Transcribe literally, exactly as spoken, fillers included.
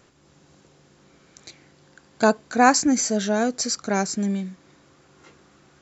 как красный сажаются с красными